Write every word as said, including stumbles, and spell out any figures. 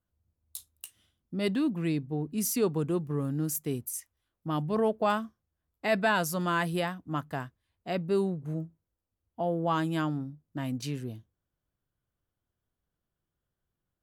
Maiduguri bụ isi obodo Borno steeti ma bụrụkwa ebe azụmahịa maka ebe ugwu ọwụwa anyanwụ Naịjirịa.